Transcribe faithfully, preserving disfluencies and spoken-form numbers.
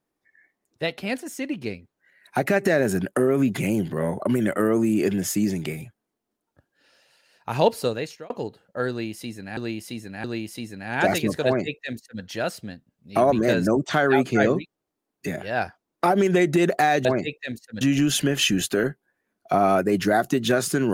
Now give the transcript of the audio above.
That Kansas City game. I got that as an early game, bro. I mean, the early in the season game. I hope so. They struggled early season, early season, early season. I That's think it's going to take them some adjustment. Oh, man. No Tyreek Hill. Tyreek, yeah. Yeah. I mean, they did add Juju Smith-Schuster. Uh, they drafted Justin